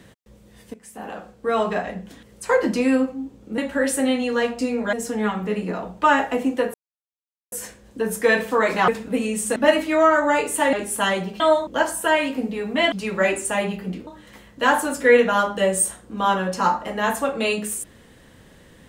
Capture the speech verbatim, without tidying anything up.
fix that up real good. It's hard to do in person and you like doing this when you're on video, but I think that's that's good for right now with these. But if you're on a right side, right side, you can do left side, you can do mid, do right side, you can do. That's what's great about this mono top, and that's what makes